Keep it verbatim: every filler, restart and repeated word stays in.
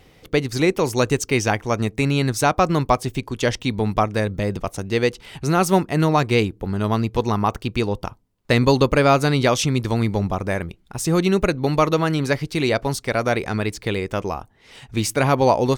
Päť vzlietol z leteckej základne Tinian v západnom Pacifiku ťažký bombardér bé dvadsaťdeväť s názvom Enola Gay, pomenovaný podľa matky pilota. Ten bol doprevádzaný ďalšími dvomi bombardérmi. Asi hodinu pred bombardovaním zachytili japonské radary americké lietadlá. Výstraha bola